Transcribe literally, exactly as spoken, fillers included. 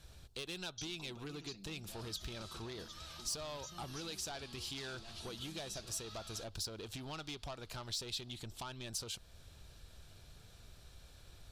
it ended up being a really good thing for his piano career. So I'm really excited to hear what you guys have to say about this episode. If you want to be a part of the conversation, you can find me on social media.